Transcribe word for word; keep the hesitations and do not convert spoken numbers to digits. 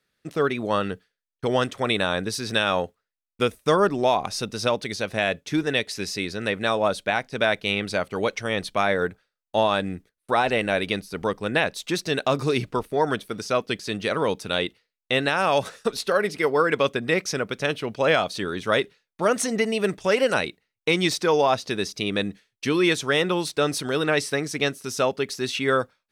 thirty-one to one twenty-nine. This is now the third loss that the Celtics have had to the Knicks this season. They've now lost back-to-back games after what transpired on Friday night against the Brooklyn Nets. Just an ugly performance for the Celtics in general tonight. And now I'm starting to get worried about the Knicks in a potential playoff series, right? Brunson didn't even play tonight, and you still lost to this team. And Julius Randle's done some really nice things against the Celtics this year.